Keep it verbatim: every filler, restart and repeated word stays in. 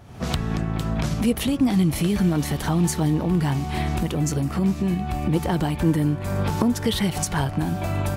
Wir pflegen einen fairen und vertrauensvollen Umgang mit unseren Kunden, Mitarbeitenden und Geschäftspartnern.